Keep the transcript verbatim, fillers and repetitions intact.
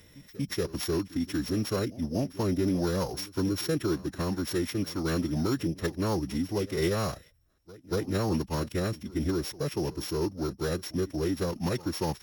Each episode features insight you won't find anywhere else from the center of the conversation surrounding emerging technologies like A I. Right now on the podcast, you can hear a special episode where Brad Smith lays out Microsoft